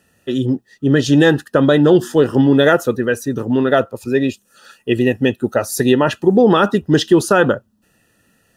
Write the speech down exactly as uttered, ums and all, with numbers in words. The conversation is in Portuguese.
imaginando que também não foi remunerado, se ele tivesse sido remunerado para fazer isto, evidentemente que o caso seria mais problemático, mas que eu saiba,